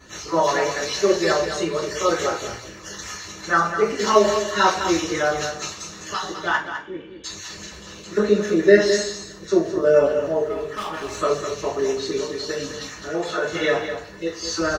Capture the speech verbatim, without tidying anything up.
Right, and still be able to see what the photograph is. Now, if you hold, have the um, plastic back, looking through this, it's all blurred, and while you can't really focus properly and see what you're seeing. And also here, it's uh,